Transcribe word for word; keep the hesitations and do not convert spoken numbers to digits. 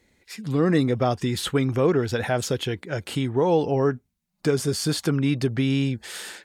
learning about these swing voters that have such a, a key role, or does the system need to be